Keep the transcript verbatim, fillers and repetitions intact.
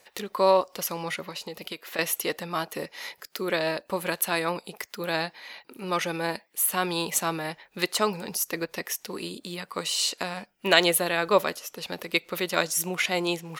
tylko to są może właśnie takie kwestie, tematy, które powracają i które możemy sami, same wyciągnąć z tego tekstu i, i jakoś e, na nie zareagować. Jesteśmy, tak jak powiedziałaś, zmuszeni, zmusz,